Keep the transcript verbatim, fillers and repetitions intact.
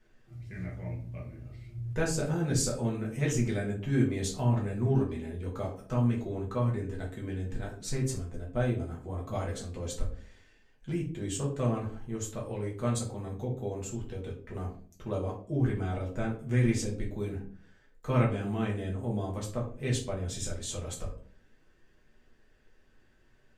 siinä komppaniassa. Tässä äänessä on helsinkiläinen työmies Aarne Nurminen, joka tammikuun kahdeskymmenesseitsemäs päivänä vuonna kahdeksantoista liittyi sotaan, josta oli kansakunnan kokoon suhteutettuna tuleva uhrimäärältään verisempi kuin karmean maineen omaavasta Espanjan sisällissodasta.